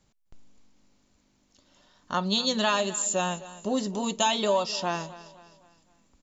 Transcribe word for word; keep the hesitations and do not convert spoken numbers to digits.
а мне не нравится пусть будет алеша